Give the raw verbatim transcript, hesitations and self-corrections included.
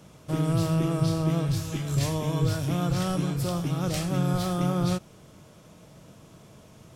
خواب حرم تا حرم